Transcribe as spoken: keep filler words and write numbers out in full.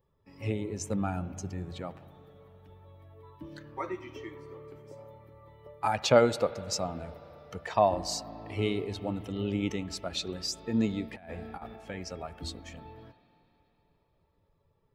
He is the man to do the job. Why did you choose Doctor Fasano? I chose Doctor Fasano because he is one of the leading specialists in the U K at phaser liposuction.